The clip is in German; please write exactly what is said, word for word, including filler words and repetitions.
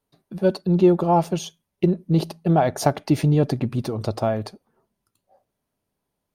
wird in geografisch in nicht immer exakt definierte Gebiete unterteilt.